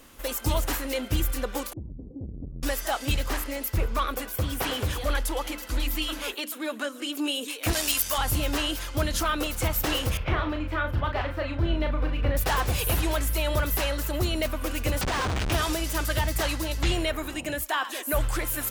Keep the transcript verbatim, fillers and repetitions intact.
Face gross, glistening beast in the booth. Messed up, need a christening, spit rhymes, it's easy. When I talk, it's greasy, it's real, believe me. Killing these bars, hear me, wanna try me, test me. How many times do I gotta tell you, we ain't never really gonna stop? If you understand what I'm saying, listen, we ain't never really gonna stop. How many times I gotta tell you, we ain't, we ain't never really gonna stop? No Chris is